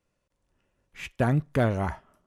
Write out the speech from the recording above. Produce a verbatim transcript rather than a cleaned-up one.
Stankerer